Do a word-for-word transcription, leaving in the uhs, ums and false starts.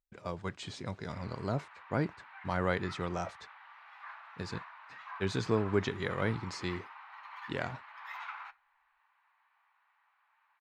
of what you see. Okay, on the left, right? My right is your left. Is it? There's this little widget here, right? You can see. Yeah.